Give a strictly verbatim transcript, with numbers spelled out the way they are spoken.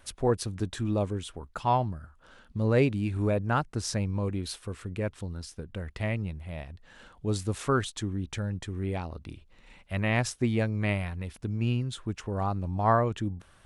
Sports of the two lovers were calmer. Milady, who had not the same motives for forgetfulness that D'Artagnan had, was the first to return to reality, and asked the young man if the means which were on the morrow to